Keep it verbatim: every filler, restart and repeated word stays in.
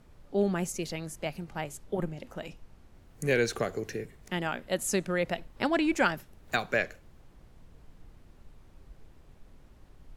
all my settings back in place automatically. Yeah, it is quite cool tech. I know, it's super epic. And what do you drive? Outback.